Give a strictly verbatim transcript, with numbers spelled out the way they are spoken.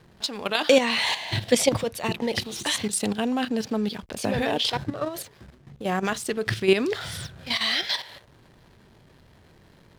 Oder? Ja, ein bisschen kurzatmig. Ich muss das ein bisschen ranmachen, dass man mich auch besser hört. Zieh mal Schlappen aus. Ja, mach's dir bequem. Ja.